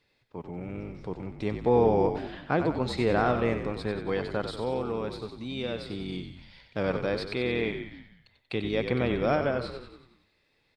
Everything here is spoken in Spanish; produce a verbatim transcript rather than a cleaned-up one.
por un, por un tiempo algo considerable, entonces voy a estar solo estos días y la verdad es que quería que me ayudaras.